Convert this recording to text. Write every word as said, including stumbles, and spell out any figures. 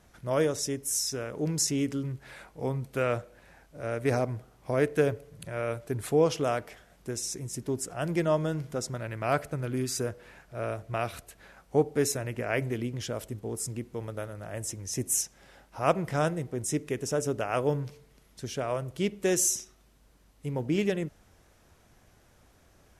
Neuersitz äh, umsiedeln. Und äh, wir haben heute äh, den Vorschlag des Instituts angenommen, dass man eine Marktanalyse äh, macht, ob es eine geeignete Liegenschaft in Bozen gibt, wo man dann einen einzigen Sitz haben kann. Im Prinzip geht es also darum, zu schauen, gibt es Immobilien,